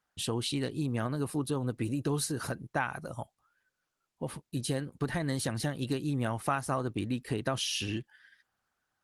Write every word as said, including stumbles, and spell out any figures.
熟悉的疫苗，那个副作用的比例都是很大的哦。我以前不太能想象一个疫苗发烧的比例可以到十，